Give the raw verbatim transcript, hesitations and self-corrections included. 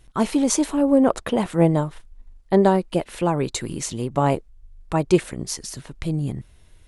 I feel as if I were not clever enough, and I get flurried too easily by, by differences of opinion.